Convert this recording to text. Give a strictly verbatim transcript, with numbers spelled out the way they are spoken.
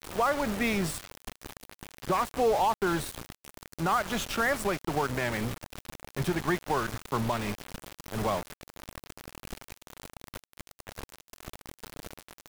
why would these gospel authors not just translate the word mammon into the Greek word for money and wealth?